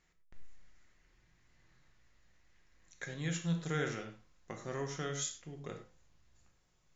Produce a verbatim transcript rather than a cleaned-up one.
конечно treasure по хорошая штука